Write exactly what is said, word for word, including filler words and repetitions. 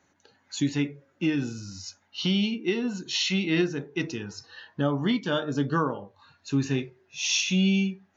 So you say is. He is, she is, and it is. Now Rita is a girl. So we say she